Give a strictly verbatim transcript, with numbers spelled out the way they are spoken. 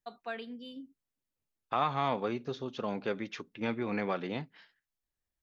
अब पढ़ेंगी। हाँ हाँ, वही तो सोच रहा हूँ कि अभी छुट्टियां भी होने वाली हैं।